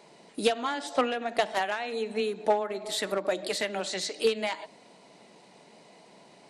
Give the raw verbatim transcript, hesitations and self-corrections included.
Για μας, το λέμε καθαρά, ήδη οι πόροι της Ευρωπαϊκής Ένωσης είναι